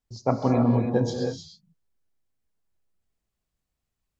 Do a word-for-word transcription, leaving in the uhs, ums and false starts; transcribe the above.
Se están poniendo muy tensos.